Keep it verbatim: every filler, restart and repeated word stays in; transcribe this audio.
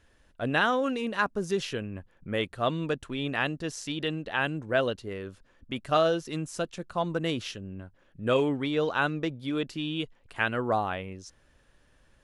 A noun in apposition may come between antecedent and relative, because in such a combination no real ambiguity can arise.